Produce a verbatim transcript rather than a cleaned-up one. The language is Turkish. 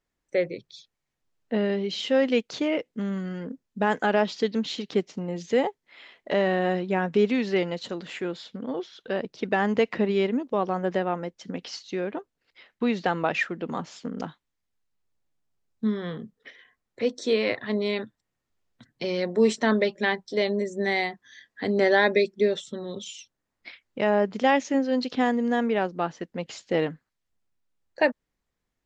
dedik. Ee, şöyle ki hmm, ben araştırdım şirketinizi. Ee, Yani veri üzerine çalışıyorsunuz. Ee, ki ben de kariyerimi bu alanda devam ettirmek istiyorum. Bu yüzden başvurdum aslında. Hmm. Peki hani e, bu işten beklentileriniz ne? Hani neler bekliyorsunuz? Ya, dilerseniz önce kendimden biraz bahsetmek isterim. Tabii.